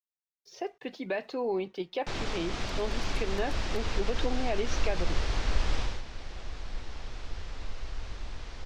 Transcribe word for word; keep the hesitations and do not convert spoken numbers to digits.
Sept petits bateaux ont été capturés, tandis que neuf ont pu retourner à l'escadron.